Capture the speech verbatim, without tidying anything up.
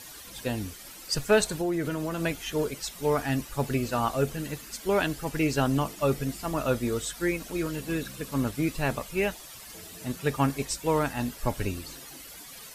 Scanning. So first of all, you're going to want to make sure Explorer and Properties are open. If Explorer and Properties are not open somewhere over your screen, all you want to do is click on the View tab up here and click on Explorer and Properties.